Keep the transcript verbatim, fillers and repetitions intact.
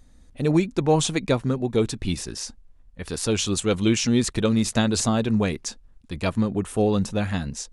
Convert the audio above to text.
In a week, the Bolshevik government will go to pieces. If the socialist revolutionaries could only stand aside and wait, the government would fall into their hands.